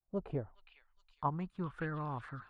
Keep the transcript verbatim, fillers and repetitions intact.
Look here. I'll make you a fair offer.